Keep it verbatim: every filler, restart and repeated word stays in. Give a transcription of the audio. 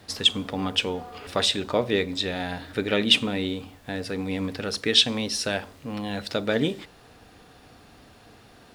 Jesteśmy po meczu w Wasilkowie, gdzie wygraliśmy i zajmujemy teraz pierwsze miejsce w tabeli.